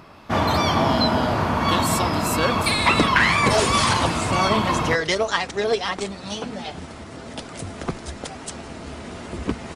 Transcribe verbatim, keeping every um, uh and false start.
quinze cent dix-sept. I'm sorry, Miss Taradiddle. I really, I didn't mean that.